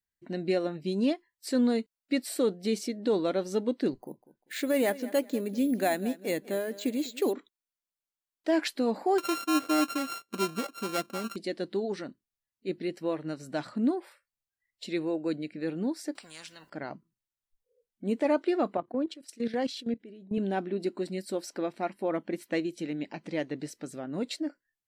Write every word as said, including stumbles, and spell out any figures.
белом вине ценой пятьсот десять долларов за бутылку. Швыряться такими деньгами — это чересчур. Так что, хоть не хоть, придется закончить этот ужин. И, притворно вздохнув, чревоугодник вернулся к нежным крабам. Неторопливо покончив с лежащими перед ним на блюде кузнецовского фарфора представителями отряда беспозвоночных,